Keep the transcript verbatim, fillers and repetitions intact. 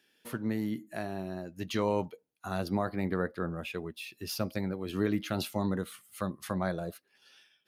offered me uh, the job as marketing director in Russia, which is something that was really transformative for, for my life.